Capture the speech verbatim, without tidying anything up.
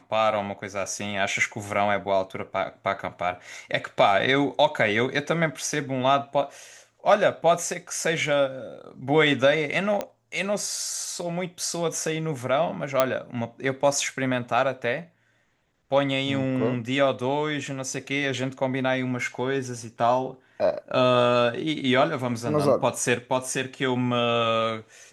acampar ou uma coisa assim? Achas que o verão é boa altura para para acampar? É que pá, eu, ok, eu, eu também percebo um lado. po- Olha, pode ser que seja boa ideia. Eu não, eu não sou muito pessoa de sair no verão, mas olha, uma- eu posso experimentar até. Põe aí um Ok. dia ou dois, não sei o quê, a gente combina aí umas coisas e tal. É, Ah, e, e olha, vamos mas andando. olha, Pode ser, pode ser que eu me